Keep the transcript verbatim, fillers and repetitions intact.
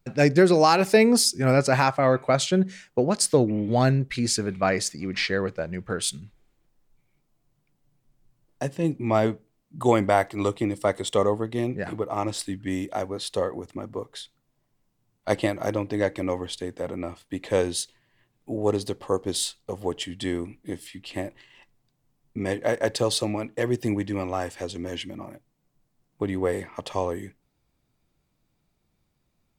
Like there's a lot of things, you know, that's a half hour question, but what's the one piece of advice that you would share with that new person? I think my going back and looking, if I could start over again, yeah. it would honestly be, I would start with my books. I can't, I don't think I can overstate that enough, because what is the purpose of what you do if you can't, me- I, I tell someone everything we do in life has a measurement on it. What do you weigh? How tall are you?